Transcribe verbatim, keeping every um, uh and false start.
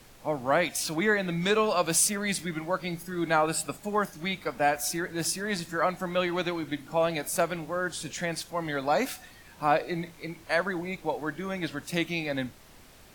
All right, so we are in the middle of a series we've been working through now. This is the fourth week of that ser- this series. If you're unfamiliar with it, we've been calling it Seven Words to Transform Your Life. Uh, in, in every week, what we're doing is we're taking an